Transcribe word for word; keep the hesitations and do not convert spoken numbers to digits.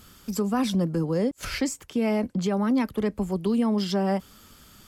Bardzo ważne były wszystkie działania, które powodują, że